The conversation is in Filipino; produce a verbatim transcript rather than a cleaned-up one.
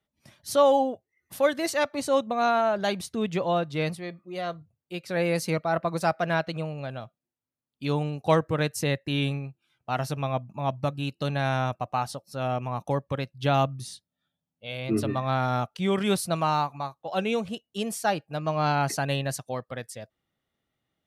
So, for this episode, mga live studio audience, we, we have X Reyes here para pag-usapan natin yung ano, yung corporate setting para sa mga mga bagito na papasok sa mga corporate jobs and mm-hmm. sa mga curious na mga, mga kung ano yung insight ng mga sanay na sa corporate set.